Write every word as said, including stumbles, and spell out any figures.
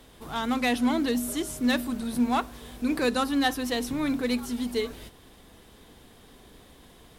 Un engagement de six, neuf ou douze mois, donc dans une association ou une collectivité.